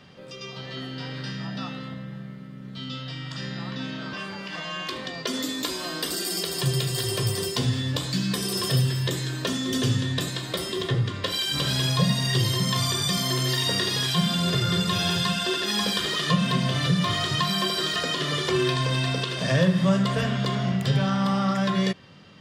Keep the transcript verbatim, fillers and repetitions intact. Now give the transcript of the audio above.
वतन